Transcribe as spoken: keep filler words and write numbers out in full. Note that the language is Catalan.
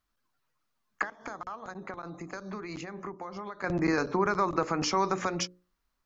Carta aval en què l'entitat d'origen proposa la candidatura del defensor o defensora.